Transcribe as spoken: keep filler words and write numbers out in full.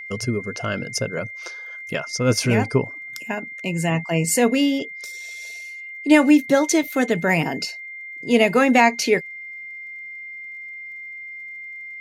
to over time, et cetera. Yeah, so that's really yep. cool. Yep, exactly. So we, you know, we've built it for the brand. You know, going back to your